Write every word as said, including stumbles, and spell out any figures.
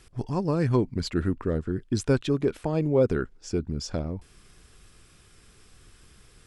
"Well, all I hope, Mister Hoopdriver, is that you'll get fine weather," said Miss Howe.